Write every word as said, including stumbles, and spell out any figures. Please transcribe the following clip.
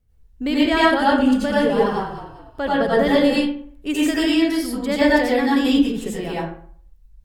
मेरे भ्यागा बिच भर गया हा, पर बद्दल हे इस करियै में सूरजै दा चढ़ना नेईं दिक्खी सकेआ।